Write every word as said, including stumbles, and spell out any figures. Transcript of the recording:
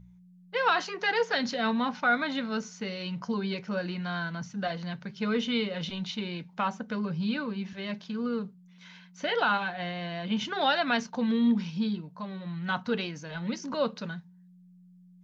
Eu acho interessante, é uma forma de você incluir aquilo ali na, na cidade, né? Porque hoje a gente passa pelo rio e vê aquilo, sei lá, é, a gente não olha mais como um rio, como natureza, é um esgoto, né?